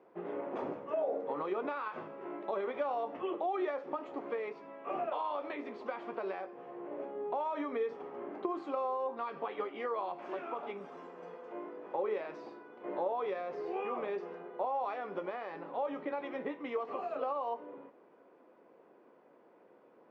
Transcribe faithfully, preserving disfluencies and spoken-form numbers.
Oh! Oh, no, you're not. Oh, here we go. Oh, yes, punch to face. Oh, amazing smash with the left. Oh, you missed. Too slow. Now I bite your ear off like fucking... Oh, yes. Oh, yes. You missed. Oh, I am the man. Oh, you cannot even hit me. You are so slow.